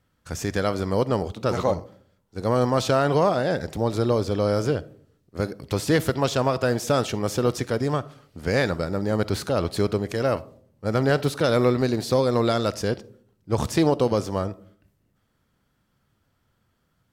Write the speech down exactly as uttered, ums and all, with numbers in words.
חסית אליו זה מאוד נמוך, אתה יודע, נכון. זה גם מה שהעין רואה, אתמול זה לא, זה לא היה זה. ותוסיף את מה שאמרת עם סאנס, שהוא מנסה להוציא קדימה, ואין, הבן אדם נהיה מתוסכל, הוציא אותו מכליו. הבן אדם נהיה מתוסכל, אין לו למי למסור, אין לו לאן לצאת, לוחצים אותו בזמן.